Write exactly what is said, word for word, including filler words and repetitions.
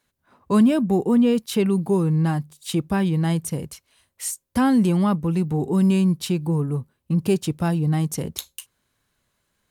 Onye bụ onye chelu goolu na Chippa United? Stanley Nwabali bụ onye nche goolu nke Chippa United.